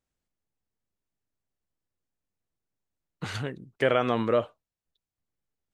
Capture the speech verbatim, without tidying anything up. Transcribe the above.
Qué random, bro.